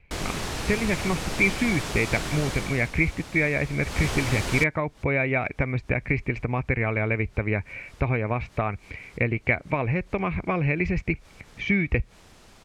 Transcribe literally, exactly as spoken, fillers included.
Sen lisäksi nostettiin syytteitä muutamia kristittyjä ja esimerkiksi kristillisiä kirjakauppoja ja tämmöistä kristillistä materiaalia levittäviä tahoja vastaan. Eli valheellisesti syytettiin